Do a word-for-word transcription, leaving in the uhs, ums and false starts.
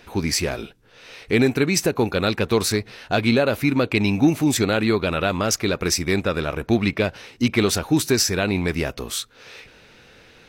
judicial. En entrevista con Canal catorce, Aguilar afirma que ningún funcionario ganará más que la presidenta de la República y que los ajustes serán inmediatos.